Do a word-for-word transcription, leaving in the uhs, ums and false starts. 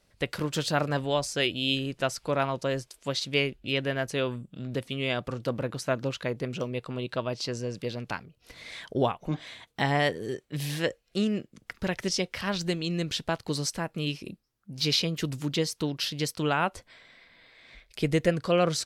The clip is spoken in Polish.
te krucze czarne włosy i ta skóra, no to jest właściwie jedyne, co ją definiuje oprócz dobrego serduszka i tym, że umie komunikować się ze zwierzętami. Wow. E, w in, praktycznie każdym innym przypadku z ostatnich dziesięć, dwadzieścia, trzydzieści lat, kiedy ten kolor